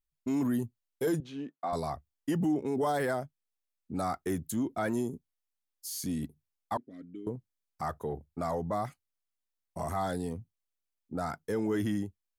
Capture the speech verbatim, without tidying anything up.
nri eji ala ibu ngwaahịa na etu anyị si akwado akụ na ụba ọha anyị na-enweghị